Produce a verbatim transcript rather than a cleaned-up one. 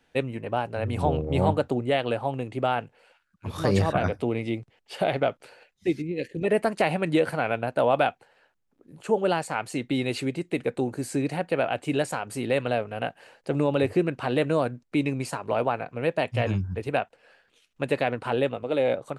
เล่มอยู่ในบ้านตอนนั้นมีห้องมีห้องการ์ตูนแยกเลยห้องหนึ่งที่บ้านโอเคคือเราชอบครับอ่านการ์ตูนจริงๆใช่แบบติดจริงๆอะคือไม่ได้ตั้งใจให้มันเยอะขนาดนั้นนะแต่ว่าแบบช่วงเวลาสามสี่ปีในชีวิตที่ติดการ์ตูนคือซื้อแทบจะแบบอาทิตย์ละสามสี่เล่มอะไรแบบนั้นอะจำนวนมันเลยขึ้นเป็นพันเล่มนึกว่าปีหนึ่งมีสามร้อยวันอะมันไม่แปลกใจอืมเลยที่แบบมันจะกลายเป็นพันเล่มอะมันก็เลยค่อน